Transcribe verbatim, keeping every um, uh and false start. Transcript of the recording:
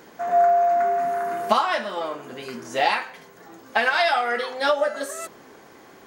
Five of them to be exact. And I already know what this